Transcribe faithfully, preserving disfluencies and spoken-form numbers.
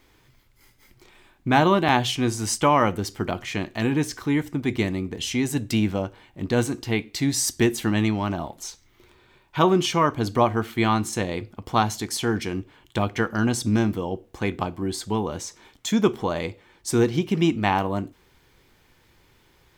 Madeline Ashton is the star of this production, and it is clear from the beginning that she is a diva and doesn't take two spits from anyone else. Helen Sharp has brought her fiancé, a plastic surgeon, Doctor Ernest Menville, played by Bruce Willis, to the play so that he can meet Madeline